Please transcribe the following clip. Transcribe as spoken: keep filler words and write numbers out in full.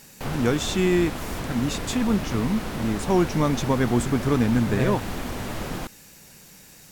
열 시 한 이십칠 분쯤 이 서울중앙지법의 모습을 드러냈는데요. 네.